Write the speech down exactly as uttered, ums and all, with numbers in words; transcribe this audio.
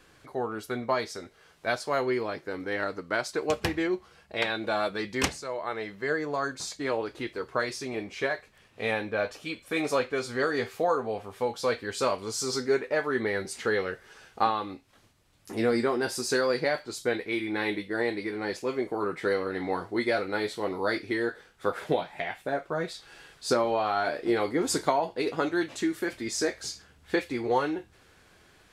quarters than bison. That's why we like them. They are the best at what they do, and uh, they do so on a very large scale to keep their pricing in check and uh, to keep things like this very affordable for folks like yourselves. This is a good everyman's trailer. Um, you know, you don't necessarily have to spend eighty, ninety grand to get a nice living quarter trailer anymore. We got a nice one right here for, what, half that price? So, uh, you know, give us a call, eight hundred, two five six, five one